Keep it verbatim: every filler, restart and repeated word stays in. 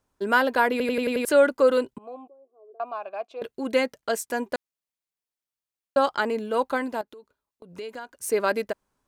माल गाडयो चड करून मुंबय हावड़ा मार्गाचेर उदेंत अस्तंत आनी लोखंड धातूक उद्देगांक सेवा दितात.